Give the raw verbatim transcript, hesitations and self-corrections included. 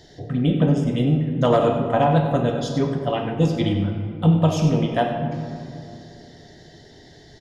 el primer president de la recuperada Federació Catalana d'Esgrima, amb personalitat